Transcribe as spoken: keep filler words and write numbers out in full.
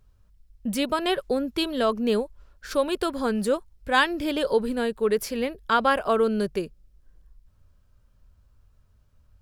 জীবনের অন্তিম লগ্নেও শমিত ভঞ্জ প্রাণ ঢেলে অভিনয় করেছিলেন আবার অরণ্যতে